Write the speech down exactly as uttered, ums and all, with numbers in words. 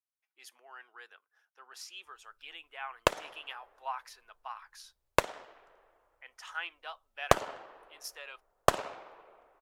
is more in rhythm. The receivers are getting down and digging out blocks in the box and timed up better instead of